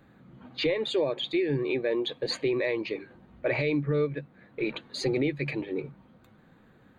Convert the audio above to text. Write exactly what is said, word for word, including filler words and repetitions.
James Watt didn't invent a steam engine, but he improved it significantly.